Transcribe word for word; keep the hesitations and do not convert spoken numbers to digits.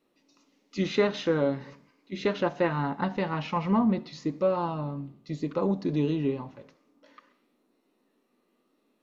Tu cherches, euh, tu cherches à faire un, à faire un changement, mais tu sais pas, tu sais pas où te diriger en fait.